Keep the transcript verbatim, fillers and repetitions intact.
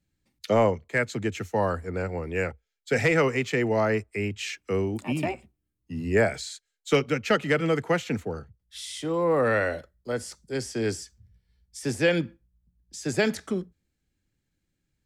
Oh, cats will get you far in that one, yeah. So Hayho, H A Y H O E. That's right. Yes. So uh, Chuck, you got another question for her? Sure. Let's. This is Sizent Sizentku.